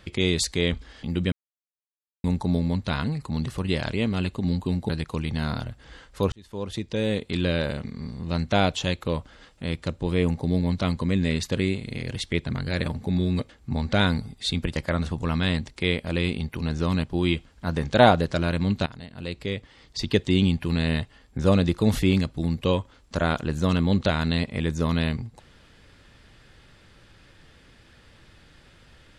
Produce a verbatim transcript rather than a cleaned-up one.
che esche indubbiamente un comune montagna, il comune di Forliarie, ma è comunque un comune collinare. Forse, forse il vantaggio ecco, è che può un comune montagna come il Nestri rispetto magari a un comune montagna, sempre chiacchierando spopolamento, che è in tune zone poi addentrate dall'area montane, è che si chiatting in tune zone di confine appunto tra le zone montane e le zone